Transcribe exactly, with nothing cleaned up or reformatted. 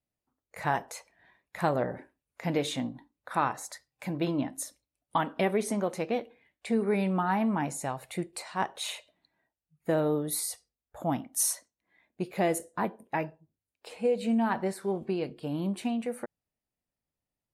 cut, color, condition, cost, convenience on every single ticket to remind myself to touch those points. Because I, I kid you not, this will be a game changer for